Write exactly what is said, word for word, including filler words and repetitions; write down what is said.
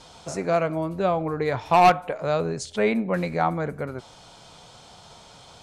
ராசிக்காரங்க வந்து அவங்களுடைய ஹார்ட் அதாவது ஸ்ட்ரெயின் பண்ணிக்காமல் இருக்கிறது.